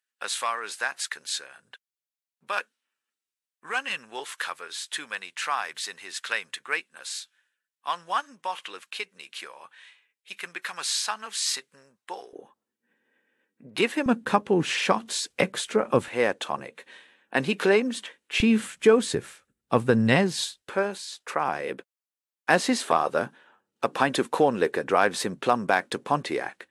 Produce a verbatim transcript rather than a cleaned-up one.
as far as that's concerned. But Runnin' Wolf covers too many tribes in his claim to greatness. On one bottle of kidney cure, he can become a son of Sitting Bull. Give him a couple shots extra of hair tonic, and he claims Chief Joseph of the Nez Perce tribe. As his father, a pint of corn liquor drives him plumb back to Pontiac.